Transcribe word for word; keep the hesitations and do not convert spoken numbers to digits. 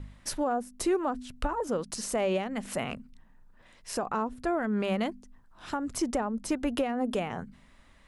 It was too much puzzle to say anything. So after a minute, Humpty Dumpty began again.